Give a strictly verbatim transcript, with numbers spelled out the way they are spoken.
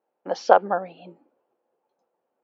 the submarine.